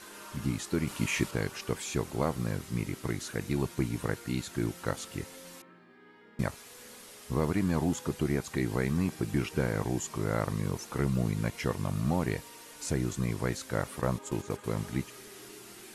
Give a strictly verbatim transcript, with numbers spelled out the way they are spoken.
где историки считают, что все главное в мире происходило по европейской указке. Во время русско-турецкой войны, побеждая русскую армию в Крыму и на Черном море, союзные войска французов и англичан